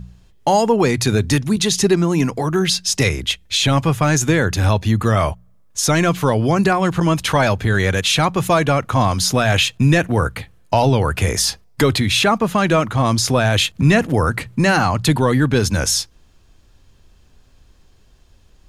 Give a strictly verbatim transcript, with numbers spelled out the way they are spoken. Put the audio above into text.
all the way to the did we just hit a million orders stage. Shopify's there to help you grow. Sign up for a one dollar per month trial period at shopify.com slash network, all lowercase. Go to shopify.com slash network now to grow your business.